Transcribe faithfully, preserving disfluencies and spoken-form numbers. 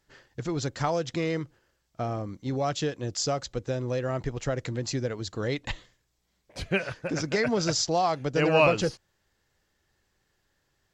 If it was a college game, um, you watch it and it sucks, but then later on people try to convince you that it was great. Because the game was a slog, but then it there were was. a bunch of